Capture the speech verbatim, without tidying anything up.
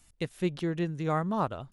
It figured in the Armada.